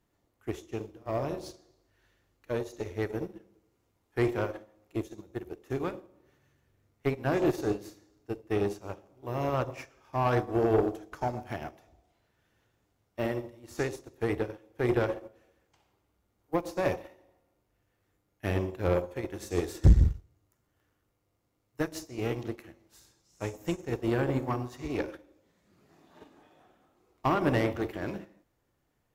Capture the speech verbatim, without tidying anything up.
Christian dies, goes to heaven. Peter gives him a bit of a tour. He notices that there's a large, high-walled compound. And he says to Peter, Peter, what's that? And uh, Peter says, that's the Anglicans. They think they're the only ones here. I'm an Anglican,